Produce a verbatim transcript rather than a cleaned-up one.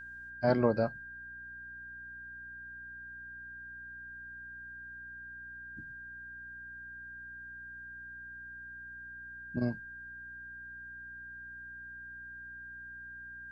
حلو ده. مم.